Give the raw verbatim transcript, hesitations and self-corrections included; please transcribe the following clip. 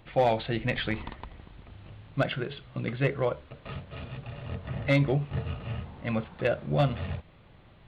file so you can actually make sure that's on the exact right angle, and with about one